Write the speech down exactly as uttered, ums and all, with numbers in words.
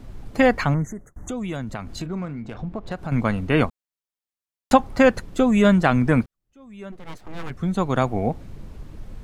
석태 당시 특조위원장, 지금은 이제 헌법재판관인데요. 석태 특조위원장 등 특조위원들의 성향을 분석을 하고